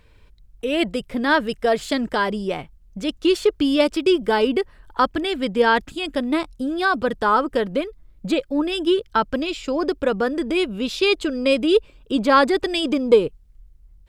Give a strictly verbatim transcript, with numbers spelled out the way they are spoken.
एह् दिक्खना विकर्शनकारी ऐ जे किश पीऐच्च.डी. गाइड अपने विद्यार्थियें कन्नै इ'यां बर्ताव करदे न जे उ'नें गी अपने शोध प्रबंध दे विशे चुनने दी इजाजत नेईं दिंदे।